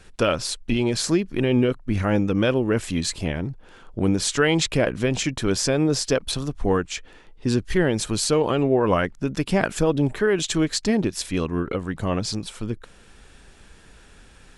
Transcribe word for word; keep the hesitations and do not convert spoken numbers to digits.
Thus, being asleep in a nook behind the metal refuse can, when the strange cat ventured to ascend the steps of the porch, his appearance was so unwarlike that the cat felt encouraged to extend its field of reconnaissance for the